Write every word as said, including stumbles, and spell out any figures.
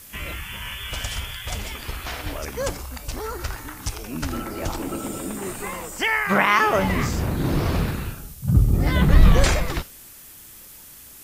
Browns.